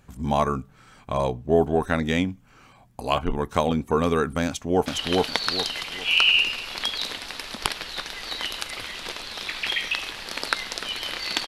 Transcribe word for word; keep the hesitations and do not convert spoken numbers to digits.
modern uh, World War kind of game. A lot of people are calling for another Advanced Warfare. Warfare, Warfare.